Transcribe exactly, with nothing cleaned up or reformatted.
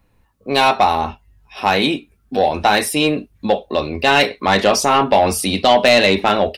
亞爸喺黃大仙睦鄰街買咗三磅士多啤梨返屋企